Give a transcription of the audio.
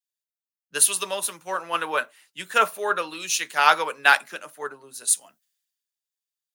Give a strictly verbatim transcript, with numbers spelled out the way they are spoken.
This was the most important one to win. You could afford to lose Chicago, but not you couldn't afford to lose this one.